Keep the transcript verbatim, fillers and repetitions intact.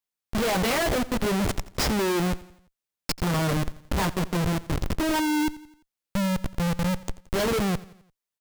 Yeah, they're introduced to um, Catholic